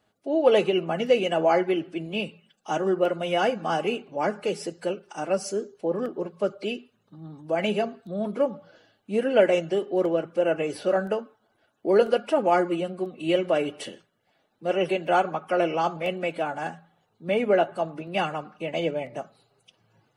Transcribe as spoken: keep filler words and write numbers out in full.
பூ உலகில் மனித இன வாழ்வில் பின்னி அருள் வறுமையாய் மாறி வாழ்க்கை சிக்கல், அரசு, பொருள் உற்பத்தி, வணிகம் மூன்றும் இருளடைந்து ஒருவர் பிறரை சுரண்டும் ஒழுங்கற்ற வாழ்வு எங்கும் இயல்பாயிற்று. மிரள்கின்றார் மக்களெல்லாம் மேன்மை காண மெய்விளக்கம் விஞ்ஞானம் இணைய வேண்டும்.